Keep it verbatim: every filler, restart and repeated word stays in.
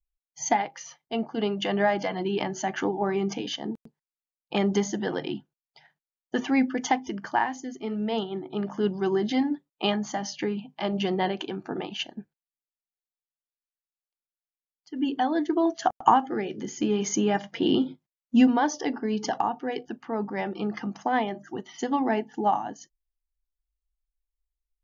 sex, including gender identity and sexual orientation, and disability. The three protected classes in Maine include religion, ancestry, and genetic information. To be eligible to operate the C A C F P, you must agree to operate the program in compliance with civil rights laws